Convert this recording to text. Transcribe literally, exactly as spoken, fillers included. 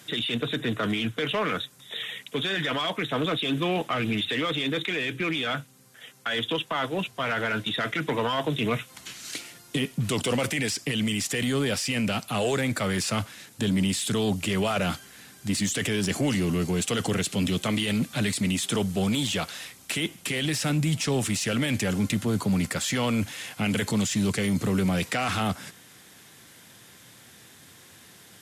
seiscientas setenta mil personas. Entonces el llamado que estamos haciendo al Ministerio de Hacienda es que le dé prioridad a estos pagos para garantizar que el programa va a continuar. Eh, doctor Martínez, el Ministerio de Hacienda, ahora en cabeza del ministro Guevara, dice usted que desde julio, luego esto le correspondió también al exministro Bonilla. ¿Qué, qué les han dicho oficialmente? ¿Algún tipo de comunicación? ¿Han reconocido que hay un problema de caja?